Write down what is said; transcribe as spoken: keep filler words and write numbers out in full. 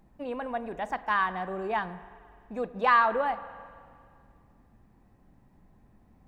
นี้มันวันหยุดราชการนะรู้หรือยังหยุดยาวด้วย